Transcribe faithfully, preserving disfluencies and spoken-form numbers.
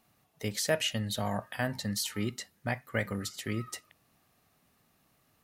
The exceptions are Anton Street, MacGregor Street